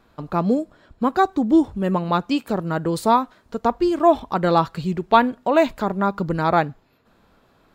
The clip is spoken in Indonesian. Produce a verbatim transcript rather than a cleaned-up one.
kamu, maka tubuh memang mati karena dosa, tetapi roh adalah kehidupan oleh karena kebenaran.